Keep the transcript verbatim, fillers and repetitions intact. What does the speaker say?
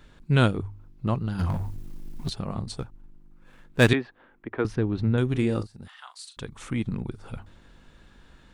"No, not now," was her answer. "That is, because there was nobody else in the house to take Frieden with her."